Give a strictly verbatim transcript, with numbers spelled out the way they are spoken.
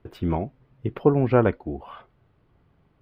bâtiment et prolongea la cour.